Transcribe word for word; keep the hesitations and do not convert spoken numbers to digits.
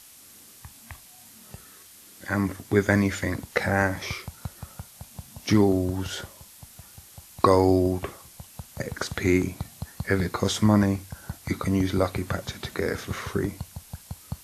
And with anything, cash, jewels, gold, X P, if it costs money, you can use Lucky Patcher to get it for free.